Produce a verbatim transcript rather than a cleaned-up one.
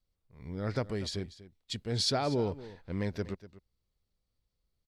In realtà poi se ci pensavo, mentre